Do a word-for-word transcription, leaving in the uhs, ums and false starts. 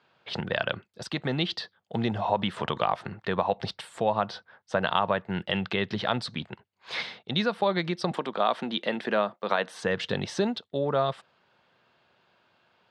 werde. Es geht mir nicht um den Hobbyfotografen, der überhaupt nicht vorhat, seine Arbeiten entgeltlich anzubieten. In dieser Folge geht es um Fotografen, die entweder bereits selbstständig sind oder